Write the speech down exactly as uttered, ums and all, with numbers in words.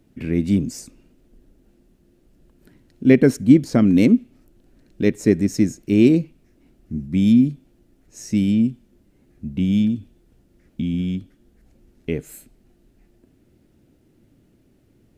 regimes. Let us give some name. Let us say this is A, B, C, D, E, F.